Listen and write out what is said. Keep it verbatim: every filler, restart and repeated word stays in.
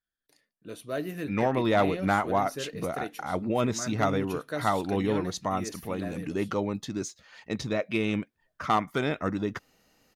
Los valles del Normally, I would not watch, but I, I want to see how they re, how Loyola responds to playing them. Do they go into this into that game confident, or do they